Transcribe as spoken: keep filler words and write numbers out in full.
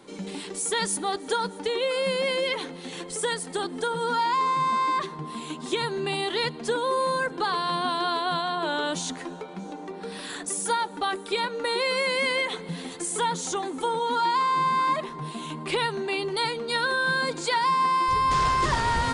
Все smo do ti, pse s'to due, jemi rritur bashk. Sa pak jemi, sa shumë vuajmë, kemi në një gjë.